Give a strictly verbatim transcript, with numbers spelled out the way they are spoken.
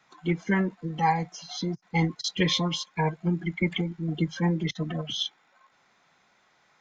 Different diatheses and stressors are implicated in different disorders.